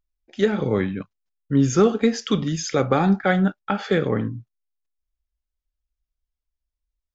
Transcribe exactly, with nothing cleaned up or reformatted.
Jaroj mi zorge studis la bankajn aferojn.